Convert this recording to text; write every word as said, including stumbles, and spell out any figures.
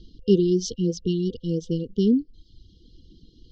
It is as bad as that then?